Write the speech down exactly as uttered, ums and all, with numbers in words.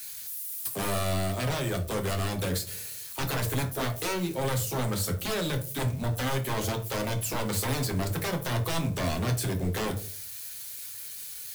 raja toiviana, anteeksi. Hakaristileppua ei ole Suomessa kielletty, mutta oikeus ottaa nyt Suomessa ensimmäistä kertaa kantaa natsilipun käy.